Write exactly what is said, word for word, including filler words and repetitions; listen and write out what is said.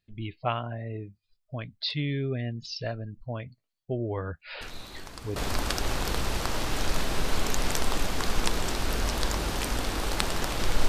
be five point two and seven point four. With